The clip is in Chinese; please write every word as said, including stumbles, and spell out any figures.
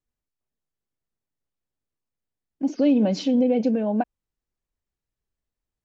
那所以你们是那边就没有卖？